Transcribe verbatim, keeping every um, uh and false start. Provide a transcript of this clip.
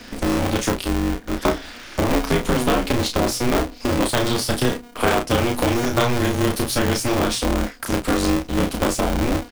O da çok iyi. Ama Clippers derken işte aslında Los Angeles'taki hayatlarını konu eden bir YouTube serisine başlıyorlar. Clippers'ın YouTube hesabını.